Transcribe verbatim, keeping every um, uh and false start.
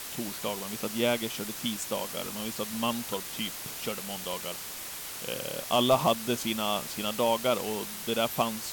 torsdagar. Man visste att Jäger körde tisdagar. Man visste att Mantorp typ körde måndagar. Eh, alla hade sina, sina dagar och det där fanns